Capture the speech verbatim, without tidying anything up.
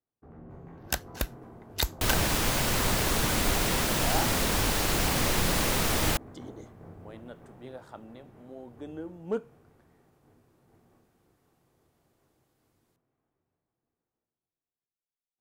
diine mooy nattu bi nga xam ne moo gën a mëg